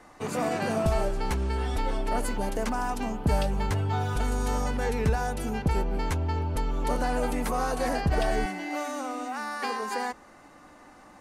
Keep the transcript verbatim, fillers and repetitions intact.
Rántí gbà tẹ́ máa mú gàrí. Maryland to Kebbi, but I don't be forget, baby.